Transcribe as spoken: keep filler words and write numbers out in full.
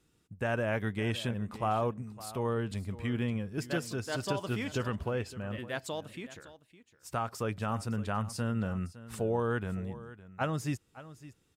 data aggregation and cloud, cloud storage and computing. It's just, it's just, just a different place, man. That's all the future. Stocks like Johnson and Johnson and Ford, and I don't see, I don't see